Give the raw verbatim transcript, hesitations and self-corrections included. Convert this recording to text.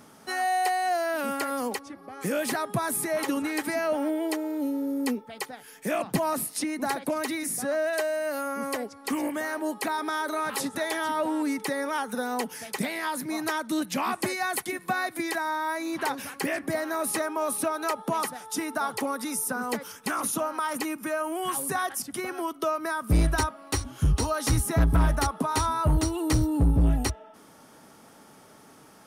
Eu já passei do nível um, eu posso te dar condição. No mesmo camarote tem Raul e tem ladrão. Tem as minas do job e as que vai virar ainda. Bebê, não se emociona, eu posso te dar condição. Não sou mais nível um, sete que mudou minha vida. Hoje cê vai dar pra Raul.